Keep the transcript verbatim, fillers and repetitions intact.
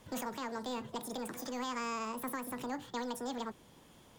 Nous serons prêts à augmenter euh, l'activité de nos centres. Ce qui devrait être euh, cinq cents à six cents créneaux, et en une matinée, vous les remplissez.